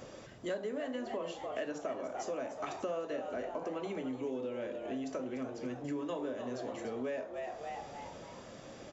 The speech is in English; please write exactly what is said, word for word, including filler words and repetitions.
Yeah, they wear X-Men watch at the start what. So like after that, like ultimately when you grow older, right, when you start to become X-Men, you will not wear N S watch. You will wear